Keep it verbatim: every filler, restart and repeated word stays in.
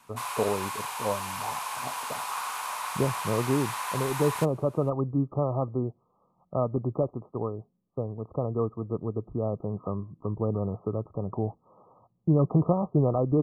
the story that's going that aspect. Yeah, no, agreed. I mean, it does kind of touch on that. We do kind of have the uh, the detective story thing, which kind of goes with the with the P I thing from, from Blade Runner. So that's kind of cool. You know, contrasting that, I did